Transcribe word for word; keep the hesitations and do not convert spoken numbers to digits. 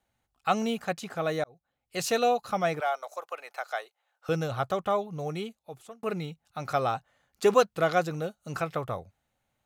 आंनि खाथि-खालायाव एसेल' खामायग्रा नखरफोरनि थाखाय होनो हाथावथाव न'नि अप्शनफोरनि आंखाला जोबोद रागा जोंनो ओंखारथावथाव!